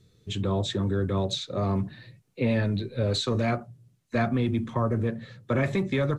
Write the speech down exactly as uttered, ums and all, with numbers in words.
adults, younger adults. Um, and uh, so that that may be part of it. But I think the other